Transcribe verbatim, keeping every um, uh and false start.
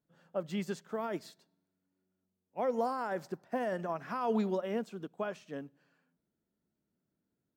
of Jesus Christ. Our lives depend on how we will answer the question,